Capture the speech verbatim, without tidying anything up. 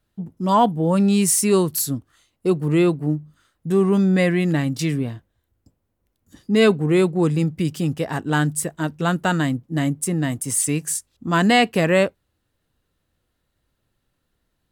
na ọ bụ onye isi otu egwuregwu duru mmeri Naịjirịa n'egwuregwu Olimpik nke Atlanta, Atlanta nineteen ninety-six ma na-ekere